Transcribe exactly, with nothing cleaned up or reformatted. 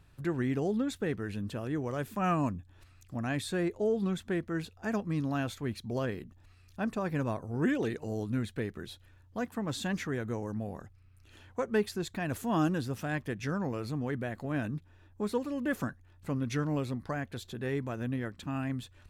to read old newspapers and tell you what I found. When I say old newspapers, I don't mean last week's Blade. I'm talking about really old newspapers, like from a century ago or more. What makes this kind of fun is the fact that journalism way back when was a little different from the journalism practiced today by the New York Times